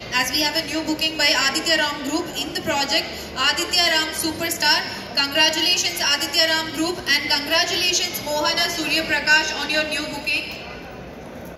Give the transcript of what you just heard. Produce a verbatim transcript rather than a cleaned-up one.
As we have a new booking by Aditya Ram Group in the project, Aditya Ram Superstar. Congratulations Aditya Ram Group and congratulations Mohana Surya Prakash on your new booking.